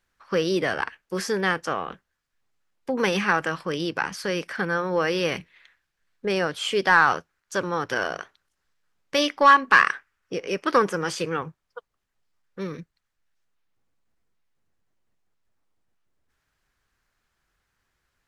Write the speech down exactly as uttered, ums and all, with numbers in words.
回忆的啦，不是那种不美好的回忆吧，所以可能我也没有去到这么的悲观吧，也也不懂怎么形容。嗯。